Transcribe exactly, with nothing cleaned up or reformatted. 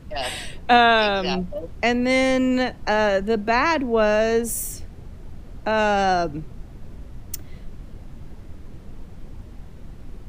Yes, um, exactly. And then uh, the bad was, um,